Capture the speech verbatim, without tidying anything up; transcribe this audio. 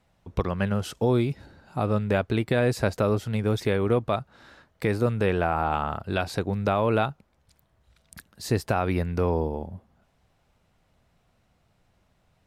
por lo menos hoy, a donde aplica es a Estados Unidos y a Europa, que es donde la, la segunda ola se está viendo